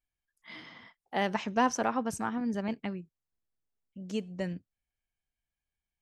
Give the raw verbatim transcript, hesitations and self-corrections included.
أه بحبها بصراحة وبسمعها من زمان قوي، جدا.